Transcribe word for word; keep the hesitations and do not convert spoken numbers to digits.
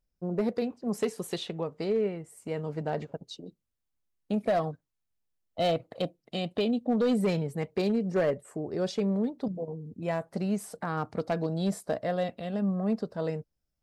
De repente, não sei se você chegou a ver, se é novidade para ti. Então, é, é, é Penny com dois N's, né? Penny Dreadful. Eu achei muito bom. E a atriz, a protagonista, ela, é- ela é muito talentosa.